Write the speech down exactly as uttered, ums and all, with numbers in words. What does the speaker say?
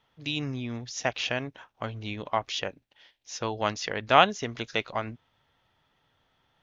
the new section or new option. So once you're done, simply click on